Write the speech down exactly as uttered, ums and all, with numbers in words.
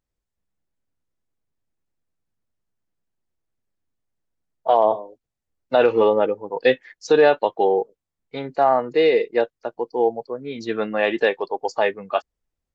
ああ、なるほど、なるほど。え、それはやっぱこう、インターンでやったことをもとに自分のやりたいことをこう細分化。